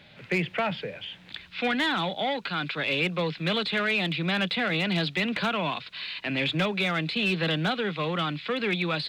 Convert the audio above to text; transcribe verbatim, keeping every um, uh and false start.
the peace process. For now, all Contra aid, both military and humanitarian, has been cut off, and there's no guarantee that another vote on further U S